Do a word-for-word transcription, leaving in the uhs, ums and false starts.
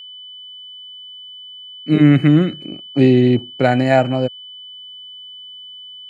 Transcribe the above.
Ujú, y planear, ¿no? De